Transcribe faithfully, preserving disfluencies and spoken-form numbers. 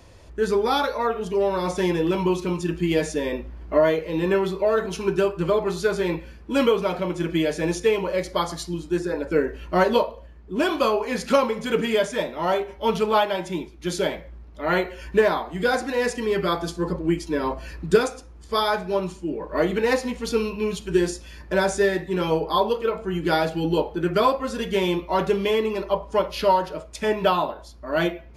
There's a lot of articles going around saying that Limbo's coming to the P S N, all right? And then there was articles from the de developers that saying Limbo's not coming to the P S N. It's staying with Xbox exclusive, this, that, and the third. All right, look, Limbo is coming to the P S N, all right, on July nineteenth. Just saying, all right? Now, you guys have been asking me about this for a couple weeks now. Dust five one four, all right? You've been asking me for some news for this, and I said, you know, I'll look it up for you guys. Well, look, the developers of the game are demanding an upfront charge of ten dollars, all right?